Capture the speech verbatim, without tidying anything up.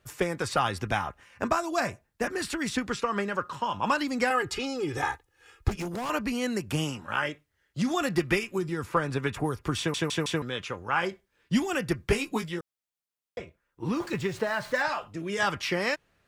fantasized about. And by the way, that mystery superstar may never come. I'm not even guaranteeing you that. But you want to be in the game, right? You want to debate with your friends if it's worth pursuing Mitchell, right? You want to debate with your... Hey, Luka just asked out. Do we have a chance?